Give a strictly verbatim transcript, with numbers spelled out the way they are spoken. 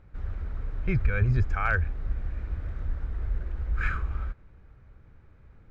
He's good. He's just tired.